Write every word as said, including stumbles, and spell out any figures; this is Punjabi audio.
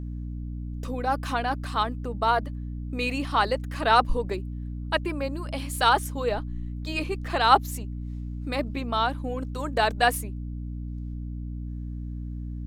ਥੋੜ੍ਹਾ ਖਾਣਾ ਖਾਣ ਤੋਂ ਬਾਅਦ ਮੇਰੀ ਹਾਲਤ ਖ਼ਰਾਬ ਹੋ ਗਈ ਅਤੇ ਮੈਨੂੰ ਅਹਿਸਾਸ ਹੋਇਆ ਕੀ ਇਹ ਖ਼ਰਾਬ ਸੀ। ਮੈਂ ਬਿਮਾਰ ਹੋਣ ਤੋਂ ਡਰਦਾ ਸੀ।